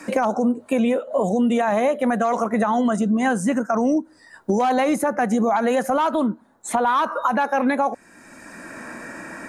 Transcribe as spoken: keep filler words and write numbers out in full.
क्या हुक्म के लिए हुक्म दिया है कि मैं दौड़ करके जाऊं मस्जिद में और जिक्र करूं, वलैसा तजिबु अलैहि सलातुन, सलात अदा करने का